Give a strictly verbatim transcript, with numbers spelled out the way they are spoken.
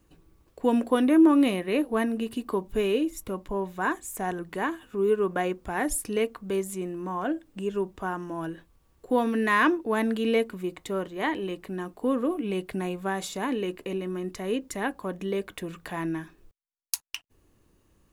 Kuom kuonde mong'ere wan gi Kikopey, Stopover, Salga, Ruiru By-pass, Lake Basin Mall gi Rupa Mall. Kuom nam wan gi Lake Victoria, Lake Nakuru, Lake Naivasha, Lake Elementaita kod Lake Turkana.